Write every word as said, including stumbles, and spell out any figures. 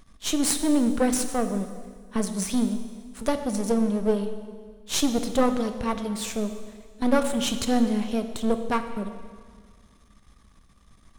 She was swimming breast forward, as was he, for that was his only way. She with a dog-like paddling stroke, and often she turned her head to look backward.